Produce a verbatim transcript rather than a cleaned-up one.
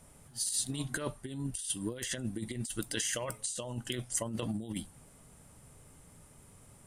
Sneaker Pimp's version begins with a short sound clip from the movie.